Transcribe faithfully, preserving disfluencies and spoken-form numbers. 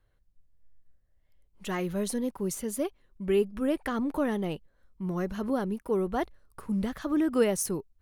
ড্ৰাইভাৰজনে কৈছে যে ব্ৰেকবোৰে কাম কৰা নাই। মই ভাবো আমি ক'ৰবাত খুন্দা খাবলৈ গৈ আছোঁ।